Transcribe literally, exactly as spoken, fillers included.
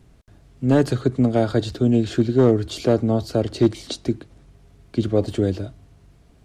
Найз охид нь гайхаж түүнийг шүлгээ урьдчилаад нууцаар чэжилждэг гэж бодож байлаа.